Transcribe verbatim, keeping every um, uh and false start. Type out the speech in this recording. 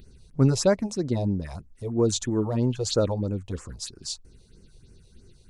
When the seconds again met, it was to arrange a settlement of differences.